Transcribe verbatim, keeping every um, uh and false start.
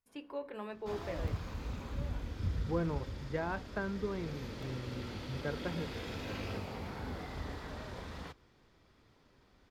que no me puedo perder. Bueno, ya estando en, en, en Cartagena,